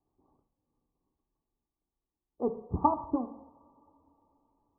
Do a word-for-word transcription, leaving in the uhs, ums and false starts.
It's tough to